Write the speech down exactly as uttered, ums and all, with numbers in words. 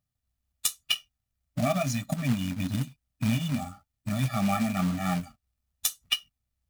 wabaza ikumi n'ibiri, naina, noiha mwanya na munaana.